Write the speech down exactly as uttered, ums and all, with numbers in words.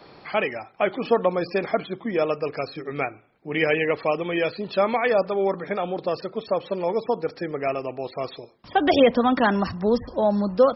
xariga ay ku soo dhameysteen xabsi ku yaala dalkaasi Cumaan wariyahayaga Faadimo Yaasiin Jaamac ayaa daba warbixin amuurtaasi ku saabsan looga soo dirtay magaalada Boosaaso saddex iyo toban kan maxbuus oo muddo